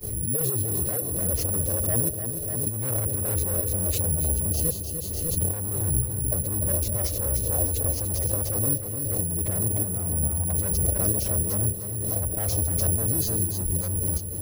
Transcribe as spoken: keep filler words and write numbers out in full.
meses visitat per la zona telefònica i més rapidesa en les emergències, reduint el temps de resposta a les persones que telefonen, comunicant que en emergències grans es farien passos intermedis i